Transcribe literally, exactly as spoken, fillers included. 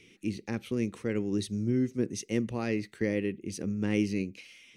is absolutely incredible. This movement, this empire he's created is amazing.